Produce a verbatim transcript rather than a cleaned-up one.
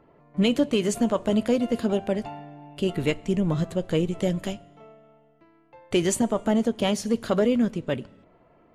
નહીં તો તેજસના પપ્પાને કઈ રીતે ખબર પડે કે એક વ્યક્તિનું મહત્વ કઈ રીતે અંકાય? તેજસના પપ્પાને તો ક્યાંય સુધી ખબર નહોતી પડી